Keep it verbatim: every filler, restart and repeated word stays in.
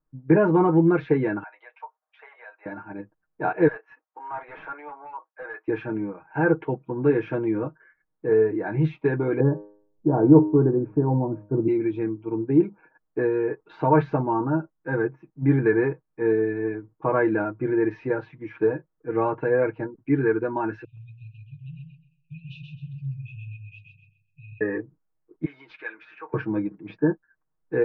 Biraz bana bunlar şey yani hani ya çok şey geldi yani hani ya evet bunlar yaşanıyor mu? Evet yaşanıyor. Her toplumda yaşanıyor. Ee, yani hiç de böyle ya yok böyle de bir şey olmamıştır diyebileceğim bir durum değil. Ee, savaş zamanı evet birileri e, parayla, birileri siyasi güçle rahata ererken birileri de maalesef e, ilginç gelmişti. Çok hoşuma gitmişti.